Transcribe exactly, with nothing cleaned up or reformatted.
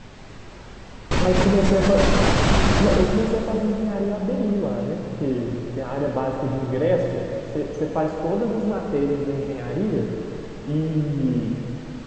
Mas começou a eu comecei a fazer engenharia A D I lá, né? Que é a área básica de ingresso, você faz todas as matérias da engenharia e